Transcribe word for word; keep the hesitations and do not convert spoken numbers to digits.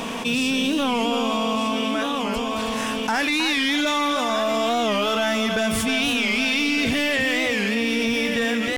علی لا ریب فیه